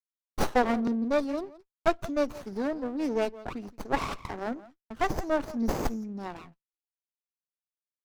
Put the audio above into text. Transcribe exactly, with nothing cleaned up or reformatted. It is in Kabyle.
ffɣen imnayen akken ad fdun wid akk yettwaḥeqren ɣas ma ur ten-ssinen ara.